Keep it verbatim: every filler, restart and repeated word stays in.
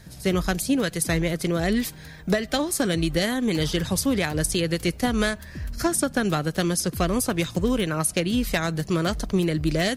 اثنين وخمسين وتسعمائة وألف، بل تواصل النداء من أجل الحصول على السيادة التامة، خاصة بعد تمسك فرنسا بحضور عسكري في عدة مناطق من البلاد